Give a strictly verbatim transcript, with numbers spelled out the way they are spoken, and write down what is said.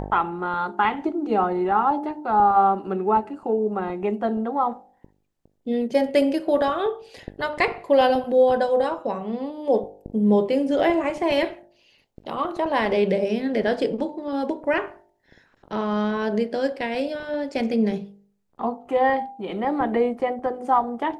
tầm uh, tám chín giờ gì đó chắc ờ, mình qua cái khu mà Genting đúng không? Ừ, Genting cái khu đó nó cách Kuala Lumpur đâu đó khoảng một một tiếng rưỡi lái xe á. Đó chắc là để để để đó chị book book Grab ờ, đi tới cái uh, Genting này. Ok, vậy nếu mà đi Genting xong chắc